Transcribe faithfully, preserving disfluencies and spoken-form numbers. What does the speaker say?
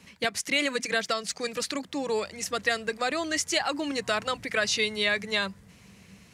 и обстреливать гражданскую инфраструктуру, несмотря на договоренности о гуманитарном прекращении огня.